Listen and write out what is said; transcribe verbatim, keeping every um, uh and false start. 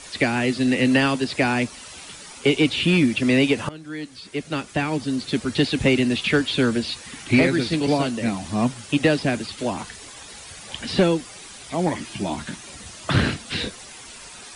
guys, and, and now this guy, it, it's huge. I mean, they get hundreds, if not thousands, to participate in this church service he every single Sunday. Now, huh? He does have his flock. So I want a flock.